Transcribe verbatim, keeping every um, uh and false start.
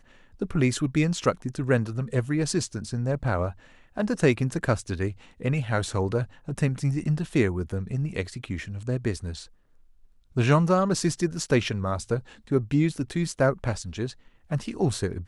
The police would be instructed to render them every assistance in their power and to take into custody any householder attempting to interfere with them in the execution of their business. The gendarme assisted the station-master to abuse the two stout passengers, and he also